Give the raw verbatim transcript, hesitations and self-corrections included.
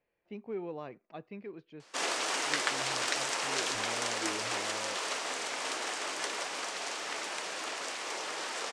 I think we were like, I think it was just. We, we had absolutely no idea how.